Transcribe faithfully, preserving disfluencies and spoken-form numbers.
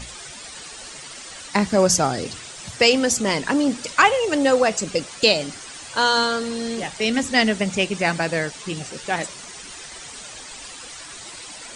Echo aside, famous men. I mean, I don't even know where to begin. Um, yeah, famous men have been taken down by their penises. Go ahead.